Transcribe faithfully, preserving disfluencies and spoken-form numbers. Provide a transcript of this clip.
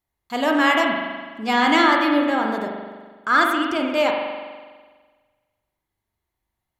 Hello madam, ഞാനാ ആദ്യം ഇവിടെ വന്നത്. ആ സീറ്റ് എൻ്റെയാ.